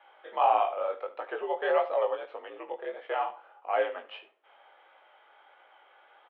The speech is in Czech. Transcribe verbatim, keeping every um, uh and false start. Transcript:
má t- taky hluboký hlas, ale o něco méně hluboký než já a je menší.